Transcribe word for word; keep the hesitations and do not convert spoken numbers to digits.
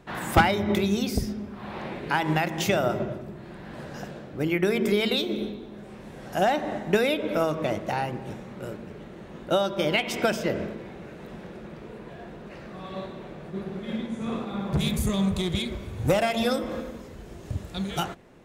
five trees and nurture. Will you do it really? Uh, do it? Okay, thank you. Okay, okay, next question. Pete from K B. Where are you? I'm here. Uh,